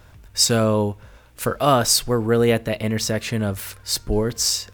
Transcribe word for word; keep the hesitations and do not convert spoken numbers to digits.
So for us, we're really at that intersection of sports